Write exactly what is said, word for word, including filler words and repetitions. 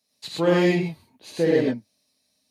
Spray, stay in.